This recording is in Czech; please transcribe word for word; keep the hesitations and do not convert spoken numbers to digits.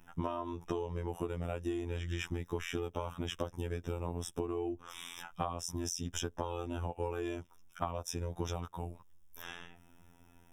Mám to mimochodem raději, než když mi košile páchne špatně větrnou hospodou a směsí přepáleného oleje a lacinou kořálkou.